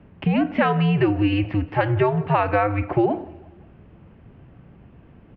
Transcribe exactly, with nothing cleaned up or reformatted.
Can you tell me the way to Tanjong Pagar Ricoh?